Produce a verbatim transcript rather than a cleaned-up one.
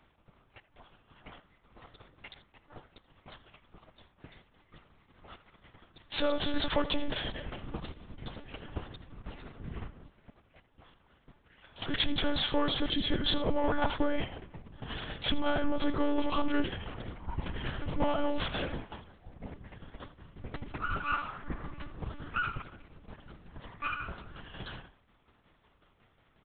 So today's the fourteenth. fifteen times four is fifty-two, so I'm over halfway to my monthly goal of one hundred miles.